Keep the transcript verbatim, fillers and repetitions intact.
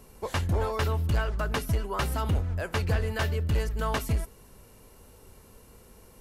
No enough gal, but me still want some more. Every gal in the place now sees